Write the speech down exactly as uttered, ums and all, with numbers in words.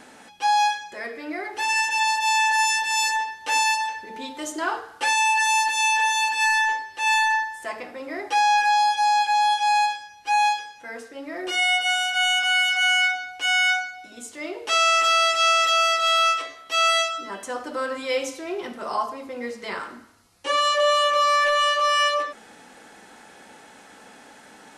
Third finger. Repeat this note. Second finger. First finger. E string. Now tilt the bow to the A string and put all three fingers down.